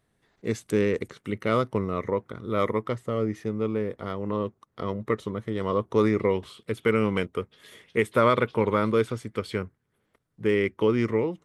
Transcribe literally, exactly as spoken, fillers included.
este, explicada con La Roca. La Roca estaba diciéndole a uno, a un personaje llamado Cody Rhodes. Espera un momento. Estaba recordando esa situación de Cody Rhodes